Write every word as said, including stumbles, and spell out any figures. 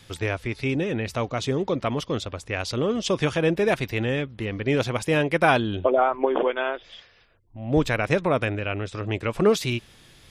De Aficine, en esta ocasión contamos con Sebastián Salón, socio gerente de Aficine. Bienvenido, Sebastián, ¿qué tal? Hola, muy buenas. Muchas gracias por atender a nuestros micrófonos y